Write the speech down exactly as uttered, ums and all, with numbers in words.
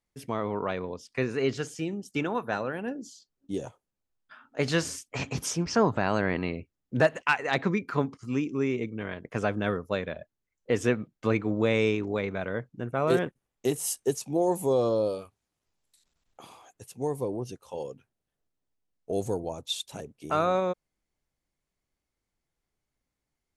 Marvel Rivals, because it just seems. Do you know what Valorant is? Yeah. It just it seems so Valorant-y that I, I could be completely ignorant because I've never played it. Is it like way way better than Valorant? It, it's it's more of a it's more of a what's it called? Overwatch type game. Oh.